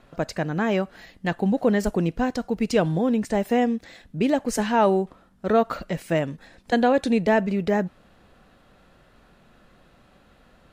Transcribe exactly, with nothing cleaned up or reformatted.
patikana nayo, na kumbuka unaweza kunipata kupitia Morning Star F M, bila kusahau Rock F M. Mtandao wetu ni w w w